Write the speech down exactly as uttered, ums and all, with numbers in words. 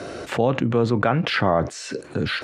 fort über so Gantt-Charts